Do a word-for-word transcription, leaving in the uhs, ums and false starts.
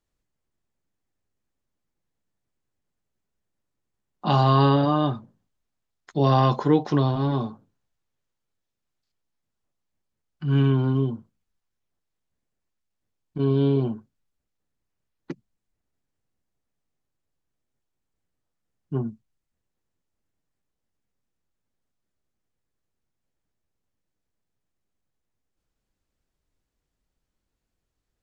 아, 와, 그렇구나. 음, 음, 음,